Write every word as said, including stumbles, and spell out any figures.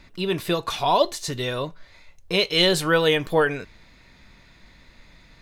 even feel called to do, it is really important.